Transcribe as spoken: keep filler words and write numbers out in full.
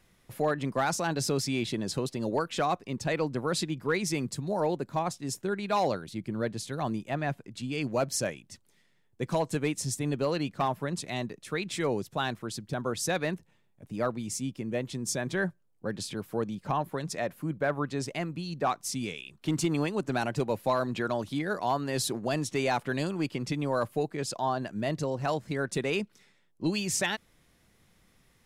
Forage and Grassland Association is hosting a workshop entitled Diversity Grazing tomorrow. The cost is thirty dollars. You can register on the M F G A website. The Cultivate Sustainability Conference and Trade Show is planned for September seventh at the R B C Convention Centre. Register for the conference at food beverages m b dot c a. Continuing with the Manitoba Farm Journal here on this Wednesday afternoon, we continue our focus on mental health here today. Louise Sant